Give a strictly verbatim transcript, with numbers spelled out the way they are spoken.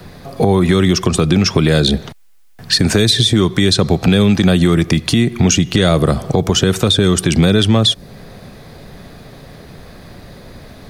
Ο Γιώργος Κωνσταντίνου σχολιάζει. Συνθέσεις οι οποίες αποπνέουν την αγιορητική μουσική άβρα, όπως έφτασε έως τις μέρες μας